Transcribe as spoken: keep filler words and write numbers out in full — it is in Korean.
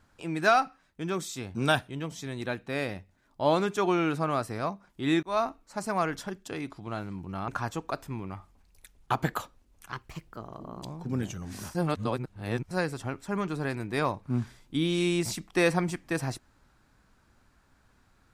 입니다. 윤정수 씨. 네. 윤정수 씨는 일할 때 어느 쪽을 선호하세요? 일과 사생활을 철저히 구분하는 문화, 가족 같은 문화. 앞에 거. 앞에 거. 구분해주는 문화. 음. 회사에서 절, 설문조사를 했는데요. 음. 이십 대, 삼십 대, 사십 대